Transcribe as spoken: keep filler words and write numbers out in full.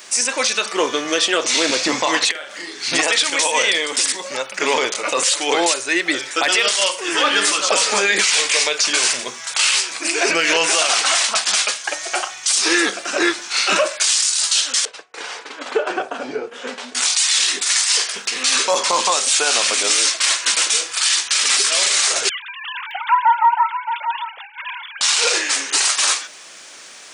Если захочет, откроет, он начнет вымыть и мычать. Если что, мы снимем. Не откроет, это скотч. Ой, заебись. А теперь... Смотри, что он замочил. На глазах. О, сцена, покажи.